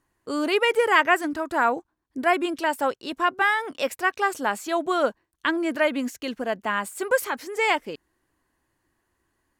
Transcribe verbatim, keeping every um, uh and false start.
ओरैबायदि रागा जोंथावथाव! ड्राइभिं क्लासाव एफाबां एक्सट्रा क्लास लासेयावबो आंनि ड्राइभिं स्किलफोरा दासिमबो साबसिन जायाखै!